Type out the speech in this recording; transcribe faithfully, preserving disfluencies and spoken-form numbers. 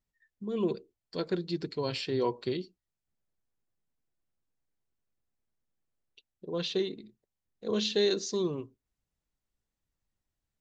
Mano, tu acredita que eu achei ok? Eu achei, eu achei assim,